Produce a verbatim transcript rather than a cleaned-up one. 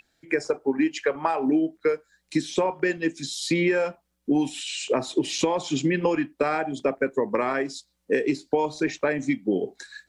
essa política maluca que só beneficia os, as, os sócios minoritários da Petrobras, é, possa estar em vigor.